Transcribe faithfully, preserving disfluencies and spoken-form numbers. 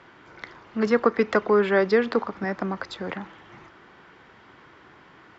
где купить такую же одежду как на этом актере